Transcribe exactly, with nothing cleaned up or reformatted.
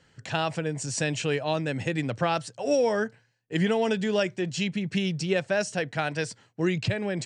confidence essentially on them hitting the props. Or if you don't want to do like the G P P D F S type contest where you can win